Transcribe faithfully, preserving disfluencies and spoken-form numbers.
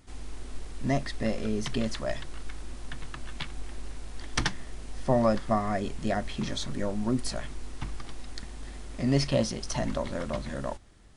Next bit is gateway, followed by the I P address of your router. In this case it's ten dot zero dot zero dot